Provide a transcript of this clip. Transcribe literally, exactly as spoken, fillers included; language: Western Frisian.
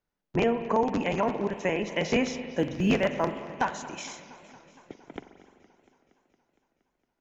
Mail Koby en Jan oer it feest en sis: it wie wer fantastysk.